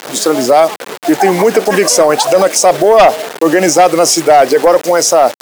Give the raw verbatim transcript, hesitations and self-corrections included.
industrializar. E tenho muita convicção, a gente dando essa boa organizada na cidade, agora com essa